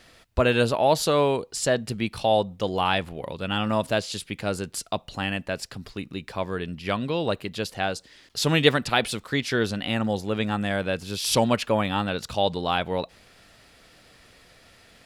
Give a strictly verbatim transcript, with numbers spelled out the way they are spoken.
but it is also said to be called the Live World. And I don't know if that's just because it's a planet that's completely covered in jungle. Like it just has so many different types of creatures and animals living on there that there's just so much going on that it's called the Live World.